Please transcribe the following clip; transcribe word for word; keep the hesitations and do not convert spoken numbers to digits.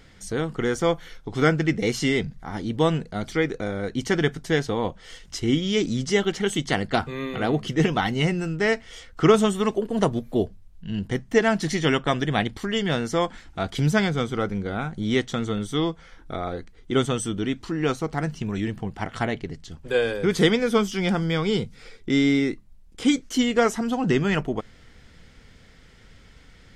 그래서 구단들이 내심 아, 이번 아, 트레이드 어, 이 차 드래프트에서 제이의 이지학을 찾을 수 있지 않을까라고 음. 기대를 많이 했는데 그런 선수들은 꽁꽁 다 묶고 음, 베테랑 즉시 전력감들이 많이 풀리면서 아, 김상현 선수라든가 이해천 선수 아, 이런 선수들이 풀려서 다른 팀으로 유니폼을 갈아입게 됐죠. 네. 그리고 재밌는 선수 중에 한 명이 이 케이티가 삼성을 네 명이나 뽑아